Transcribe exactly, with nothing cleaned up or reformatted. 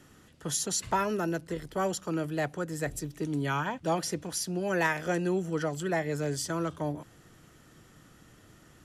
pour suspendre dans notre territoire où on ne voulait pas des activités minières. Donc, c'est pour six mois, on la renouve aujourd'hui, la résolution là, qu'on...